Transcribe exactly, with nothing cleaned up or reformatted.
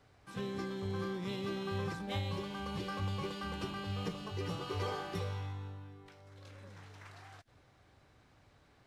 to his name.